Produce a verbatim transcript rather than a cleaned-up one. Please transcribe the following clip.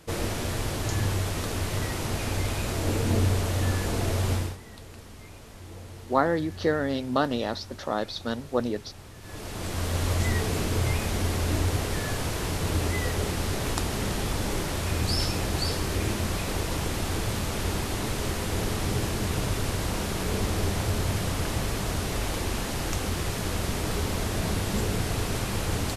Why are you carrying money? Asked the tribesman when he had...